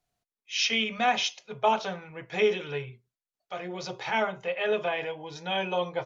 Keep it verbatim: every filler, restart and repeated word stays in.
She mashed the button repeatedly, but it was apparent the elevator was no longer